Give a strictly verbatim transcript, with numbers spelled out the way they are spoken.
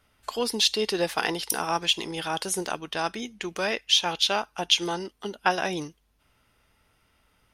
Großen Städte der Vereinigten Arabischen Emirate sind Abu Dhabi, Dubai, Schardscha, Adschman und Al Ain.